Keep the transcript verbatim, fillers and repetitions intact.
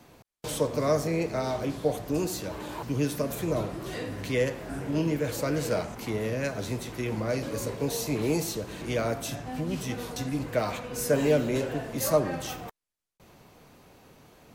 Só trazem a importância do resultado final, que é universalizar, que é a gente ter mais essa consciência e a atitude de linkar saneamento e saúde.